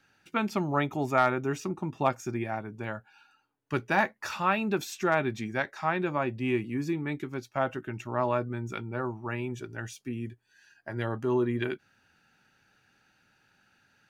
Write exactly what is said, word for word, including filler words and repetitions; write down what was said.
been some wrinkles added. There's some complexity added there. But that kind of strategy, that kind of idea, using Minkah Fitzpatrick and Terrell Edmunds and their range and their speed and their ability to